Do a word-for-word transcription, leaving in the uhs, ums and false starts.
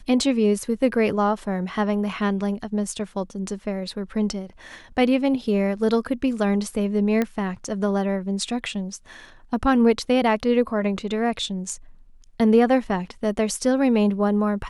Interviews with the great law firm having the handling of Mister Fulton's affairs were printed, but even here little could be learned save the mere fact of the letter of instructions, upon which they had acted according to directions, and the other fact that there still remained one more